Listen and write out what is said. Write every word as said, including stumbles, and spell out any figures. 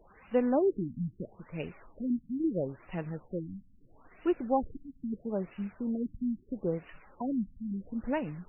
The lady in such a case can always tell her sin, with what separation she may choose to give on some complaint.